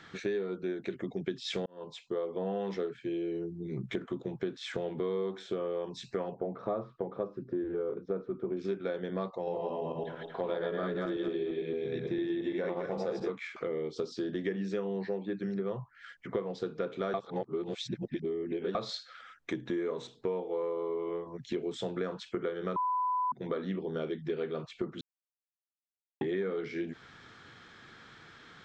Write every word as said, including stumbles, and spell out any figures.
J'ai fait euh, des- quelques compétitions un petit peu avant, j'avais fait euh, quelques compétitions en boxe, euh, un petit peu en pancrace. Pancrace, c'était euh, ça s'autorisait de la M M A quand, quand la M M A était, était légale en France à l'époque. Euh, ça s'est légalisé en janvier deux mille vingt. Du coup, avant cette date-là, il y a vraiment le nom de l'éveil, qui était un sport euh, qui ressemblait un petit peu de la M M A, combat libre, mais avec des règles un petit peu plus. Et euh, j'ai